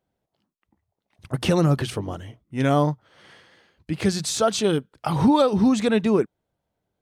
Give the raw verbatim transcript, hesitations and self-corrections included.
are killing hookers for money, you know? Because it's such a, who who's going to do it?